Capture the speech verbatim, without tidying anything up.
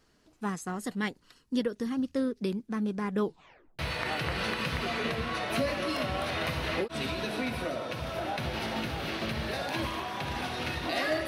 và gió giật mạnh, nhiệt độ từ hai mươi tư đến ba mươi ba độ.